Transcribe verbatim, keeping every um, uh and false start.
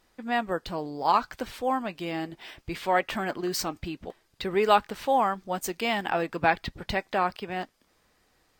Remember to lock the form again before I turn it loose on people. To relock the form, once again, I would go back to Protect Document,